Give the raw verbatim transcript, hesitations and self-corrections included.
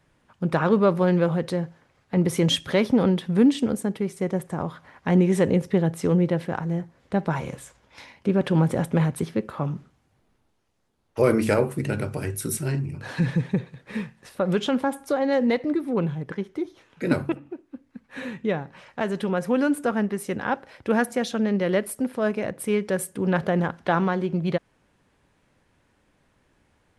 Und darüber wollen wir heute ein bisschen sprechen und wünschen uns natürlich sehr, dass da auch einiges an Inspiration wieder für alle dabei ist. Lieber Thomas, erstmal herzlich willkommen. Ich freue mich auch, wieder dabei zu sein. Es wird schon fast zu einer netten Gewohnheit, richtig? Genau. Ja, also Thomas, hol uns doch ein bisschen ab. Du hast ja schon in der letzten Folge erzählt, dass du nach deiner damaligen Wieder